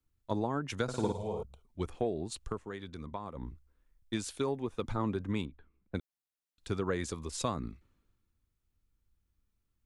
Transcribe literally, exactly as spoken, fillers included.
A large vessel of wood, with holes perforated in the bottom, is filled with the pounded meat, and to the rays of the sun.